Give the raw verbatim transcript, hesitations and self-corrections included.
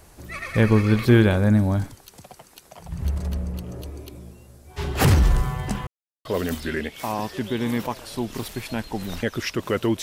able to do that anyway. Hlavně byliny. A ty byliny pak jsou prospěšné komu? Jakožto kvetoucí